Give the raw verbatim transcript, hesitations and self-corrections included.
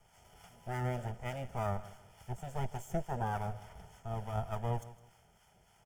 there isn't any fog. This is like the supernova of, uh, of